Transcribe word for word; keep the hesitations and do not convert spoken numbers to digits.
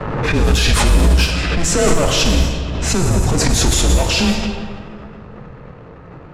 Faites votre chiffre de gauche. Et ça a marché. Ça va presque sur ce marché.